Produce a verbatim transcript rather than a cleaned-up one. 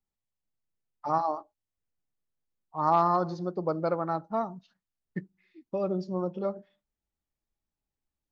हाँ हाँ हाँ, जिसमें तो बंदर बना था और उसमें मतलब